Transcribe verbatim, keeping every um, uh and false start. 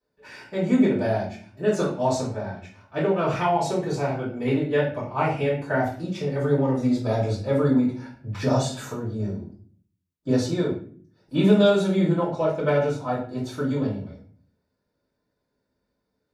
And you get a badge, and it's an awesome badge. I don't know how awesome because I haven't made it yet, but I handcraft each and every one of these badges every week just for you. Yes, you. Even those of you who don't collect the badges, I, it's for you anyway.